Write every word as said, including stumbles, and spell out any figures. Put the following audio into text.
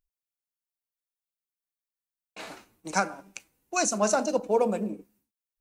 你看，为什么像这个婆罗门女，